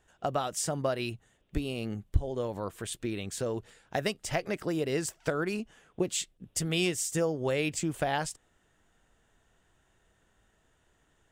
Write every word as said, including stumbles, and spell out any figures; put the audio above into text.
about somebody being pulled over for speeding. So I think technically it is thirty, which to me is still way too fast.